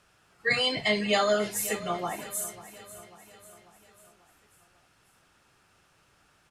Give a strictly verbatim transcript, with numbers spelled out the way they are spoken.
Green and yellow signal lights.